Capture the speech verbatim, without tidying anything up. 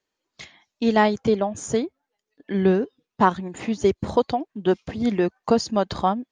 Il a été lancé le par une fusée Proton depuis le cosmodrome